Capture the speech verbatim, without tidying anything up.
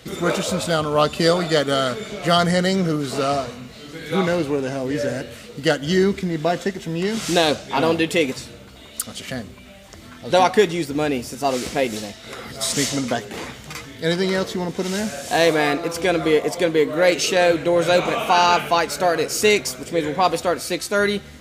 Richardson's down at Rock Hill. You got uh, John Henning, who's uh, who knows where the hell he's at. You got you. Can you buy tickets from you? No, I don't do tickets. That's a shame. I Though I could use the money since I don't get paid anything. Sneak them in the back. Anything else you want to put in there? Hey man, it's gonna be it's gonna be a great show. Doors open at five. Fight starting at six, which means we'll probably start at six thirty.